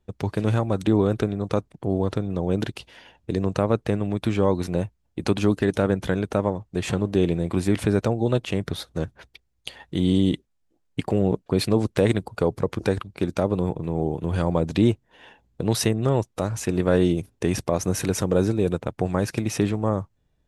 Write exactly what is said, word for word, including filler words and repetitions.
É porque no Real Madrid o Antony não tá. O Antony não, o Endrick, ele não tava tendo muitos jogos, né? E todo jogo que ele tava entrando, ele tava deixando dele, né? Inclusive, ele fez até um gol na Champions, né? E, e com, com esse novo técnico, que é o próprio técnico que ele tava no, no, no Real Madrid, eu não sei não, tá? Se ele vai ter espaço na seleção brasileira, tá? Por mais que ele seja uma,